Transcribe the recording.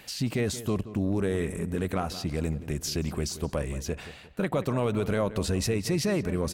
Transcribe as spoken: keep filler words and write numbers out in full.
psiche storture e delle classiche lentezze di questo paese. tre quattro nove due tre otto sei sei sei sei per i vostri